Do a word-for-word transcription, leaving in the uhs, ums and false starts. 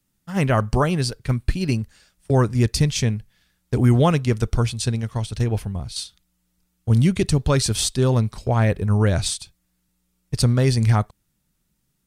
mind, our brain is competing for the attention that we want to give the person sitting across the table from us. When you get to a place of still and quiet and rest, it's amazing how